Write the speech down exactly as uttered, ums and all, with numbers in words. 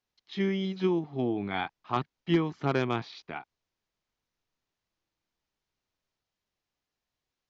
注意情報が発表されました。